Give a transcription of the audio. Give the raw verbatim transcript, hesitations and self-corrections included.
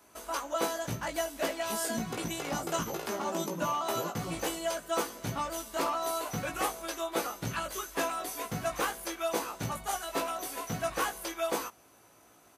احوالك ايام جايالك كتير يا صاحبي هردالك كتير يا صاحبي هردالك اضرب في دومنا على طول تنفذ ده محسي بوعى اصل انا بنفذ ده محسي بوعى